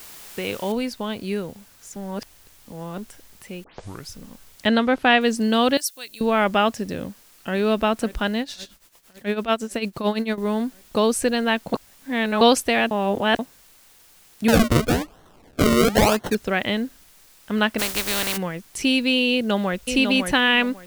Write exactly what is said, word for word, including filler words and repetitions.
They always want you. So won't take personal. And number five is notice what you are about to do. Are you about to punish? Are you about to say, go in your room? Go sit in that corner. Go stare at the wall. You like you threaten. I'm not going to give you any more T V. No more T V no more, time. No more